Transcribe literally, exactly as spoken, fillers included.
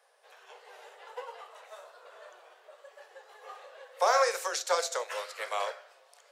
Finally, the first Touch Tone phones came out.